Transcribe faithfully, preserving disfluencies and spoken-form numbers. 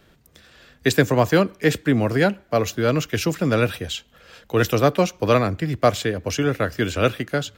Esta información es primordial para los ciudadanos que sufren de alergias. Con estos datos podrán anticiparse a posibles reacciones alérgicas